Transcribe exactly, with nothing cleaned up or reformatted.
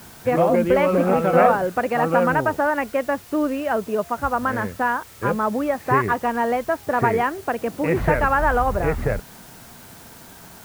Que complex i virtual, perquè la setmana passada en aquest estudi el tio Faja va amenaçar amb avui estar a Canaletes treballant perquè pugui estar acabada l'obra. És cert.